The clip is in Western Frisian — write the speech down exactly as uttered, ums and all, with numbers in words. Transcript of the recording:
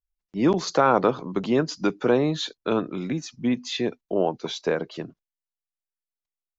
Hiel stadich begjint de prins in lyts bytsje oan te sterkjen.